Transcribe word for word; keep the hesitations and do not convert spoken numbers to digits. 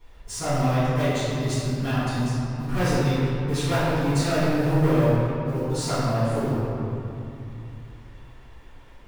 Sunlight baked the distant mountains, and presently this rapidly turning little world brought the sunlight forward.